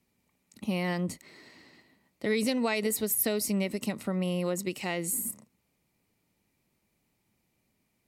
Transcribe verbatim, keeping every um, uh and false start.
And the reason why this was so significant for me was because